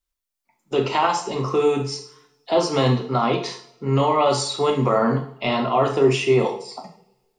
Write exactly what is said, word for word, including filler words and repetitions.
The cast includes Esmond Knight, Nora Swinburn and Arthur Shields.